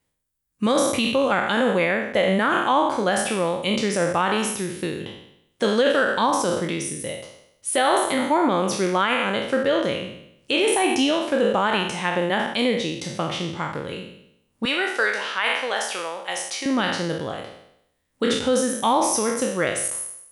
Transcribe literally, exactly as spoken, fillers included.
Most people are unaware that not all cholesterol enters our bodies through food. The liver also produces it. Cells and hormones rely on it for building. It is ideal for the body to have enough energy to function properly. We refer to high cholesterol as too much in the blood, which poses all sorts of risks.